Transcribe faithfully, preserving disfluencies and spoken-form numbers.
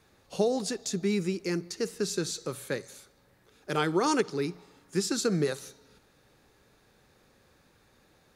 holds it to be the antithesis of faith. And ironically, this is a myth